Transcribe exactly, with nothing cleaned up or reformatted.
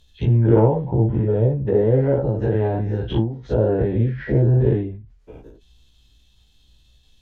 In grond cumpliment era als realisaturs alla revista da Drin.